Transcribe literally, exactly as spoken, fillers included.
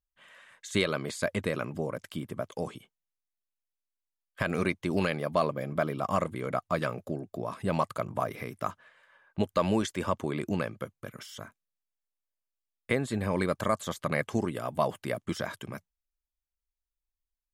siellä missä etelän vuoret kiitivät ohi. Hän yritti unen ja valveen välillä arvioida ajan kulkua ja matkan vaiheita, mutta muisti hapuili unenpöpperössä. Ensin he olivat ratsastaneet hurjaa vauhtia pysähtymättä.